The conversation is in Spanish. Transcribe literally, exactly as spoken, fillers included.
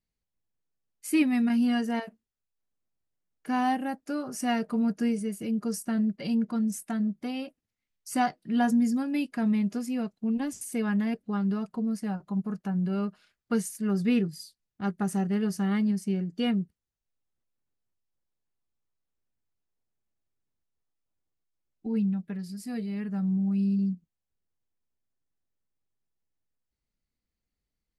Sí, me imagino, o sea, cada rato, o sea, como tú dices, en constante, en constante, o sea, los mismos medicamentos y vacunas se van adecuando a cómo se va comportando, pues, los virus al pasar de los años y del tiempo. Uy, no, pero eso se oye de verdad muy,